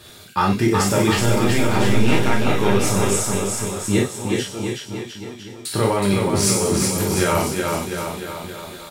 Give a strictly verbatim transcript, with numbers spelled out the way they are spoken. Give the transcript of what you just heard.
Anti-establishment režim, ale nie taký kolesný. Je strovaný z